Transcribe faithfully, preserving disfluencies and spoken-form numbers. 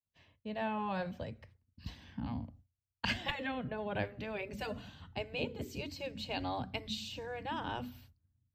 you know, I've like, I don't, I don't know what I'm doing. So I made this YouTube channel, and sure enough,